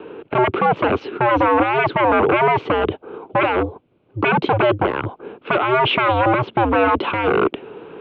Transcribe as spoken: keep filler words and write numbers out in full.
And the princess, who was a wise woman, only said, "Well, go to bed now, for I am sure you must be very tired."